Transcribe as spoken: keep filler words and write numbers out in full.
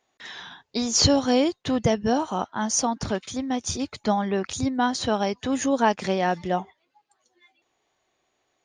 Il serait tout d'abord un centre climatique dont le climat serait toujours agréable.